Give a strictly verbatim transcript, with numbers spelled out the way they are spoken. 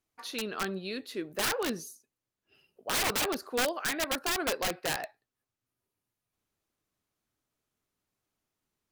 watching on YouTube. That was, wow, that was cool. I never thought of it like that.